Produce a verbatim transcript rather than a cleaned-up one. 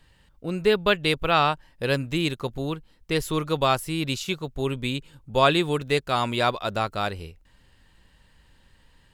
उं'दे बड्डे भ्राऽ रणधीर कपूर ते सुर्गबासी रिशी कपूर बी बालीवुड दे कामयाब अदाकार हे।